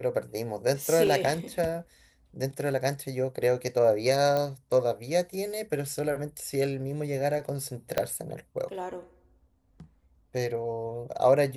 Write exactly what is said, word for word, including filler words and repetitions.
pero perdimos. Dentro de la Sí, cancha, dentro de la cancha yo creo que todavía, todavía tiene, pero solamente si él mismo llegara a concentrarse en el juego. claro. Pero ahora